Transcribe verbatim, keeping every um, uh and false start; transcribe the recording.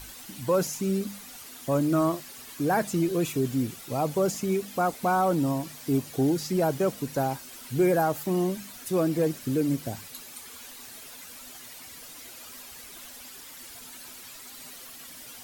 bọ́ sí ọ̀nà láti Òṣòdì wàá bọ́ sí pápá ọ̀nà Èkó sí Abẹ́òkúta gbéra fún two hundred kilometre.